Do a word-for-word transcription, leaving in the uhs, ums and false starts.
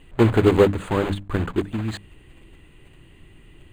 One could have read the finest print with ease.